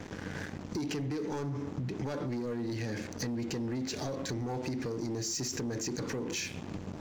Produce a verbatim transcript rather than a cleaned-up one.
it can build on what we already have, and we can reach out to more people in a systematic approach.